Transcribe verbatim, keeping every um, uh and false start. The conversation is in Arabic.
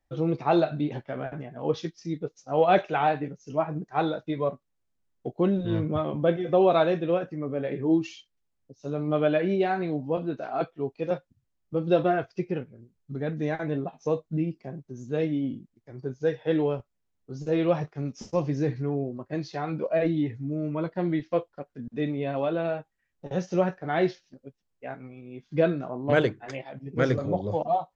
تكون متعلق بيها كمان. يعني هو شيبسي بس هو اكل عادي، بس الواحد متعلق فيه برضه، وكل مم. ما باجي ادور عليه دلوقتي ما بلاقيهوش. بس لما بلاقيه يعني وببدا اكله كده، ببدا بقى افتكر بجد يعني اللحظات دي كانت ازاي كانت ازاي حلوه، وازاي الواحد كان صافي ذهنه وما كانش عنده اي هموم، ولا كان بيفكر في الدنيا، ولا تحس الواحد كان عايش في يعني في جنه والله. ملك يعني بالنسبه ملك والله. لمخه اه